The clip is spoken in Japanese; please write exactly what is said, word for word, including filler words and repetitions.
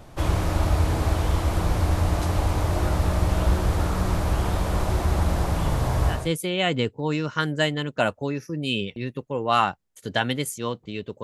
生成 エーアイ でこういう犯罪になるから、こういうふうに言うところは、ちょっとダメですよっていうところ